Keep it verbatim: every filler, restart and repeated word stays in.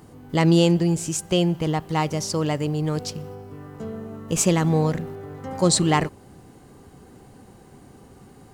lamiendo insistente la playa sola de mi noche. Es el amor con su largo